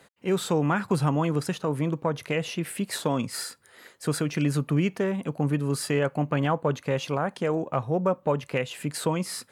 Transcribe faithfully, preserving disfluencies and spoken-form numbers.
Eu sou o Marcos Ramon e você está ouvindo o podcast Ficções. Se você utiliza o Twitter, eu convido você a acompanhar o podcast lá, que é o arroba podcastficções.